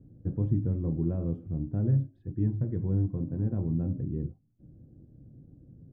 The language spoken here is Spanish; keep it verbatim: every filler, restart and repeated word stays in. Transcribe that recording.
Depósitos lobulados frontales se piensa que pueden contener abundante hielo.